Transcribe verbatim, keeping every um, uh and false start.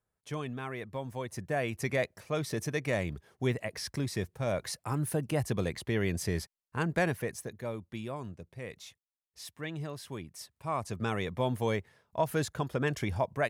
Join Marriott Bonvoy today to get closer to the game with exclusive perks, unforgettable experiences, and benefits that go beyond the pitch. Spring Hill Suites, part of Marriott Bonvoy, offers complimentary hot breakfast